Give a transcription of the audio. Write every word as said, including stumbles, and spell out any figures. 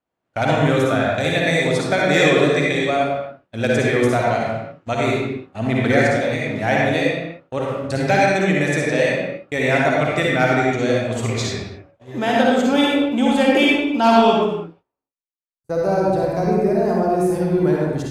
कानून व्यवस्था आहे, काही ना काही हो सकता है देर हो जाती कई बार अलग से व्यवस्था का, बाकी हम ये प्रयास करेंगे न्याय मिले और जनता के अंदर भी मैसेज जाए कि यहाँ का प्रत्येक नागरिक जो है वो सुरक्षित है। मैं तो विष्णु न्यूज़ एटीन नागौर ज़्यादा जानकारी दे रहे हैं हमारे सहयोगी।